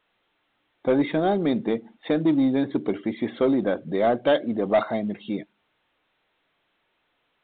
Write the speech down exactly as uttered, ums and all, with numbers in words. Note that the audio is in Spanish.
Tradicionalmente, se han dividido en superficies sólidas de alta y de baja energía.